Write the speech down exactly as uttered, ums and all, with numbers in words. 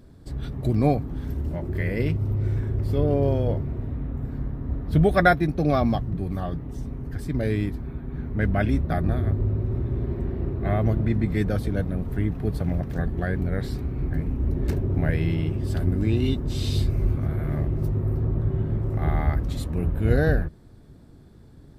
kuno. Okay? So subukan natin tong uh, McDonald's kasi may may balita na uh, magbibigay daw sila ng free food sa mga frontliners. Okay? May sandwich, uh, uh, cheeseburger.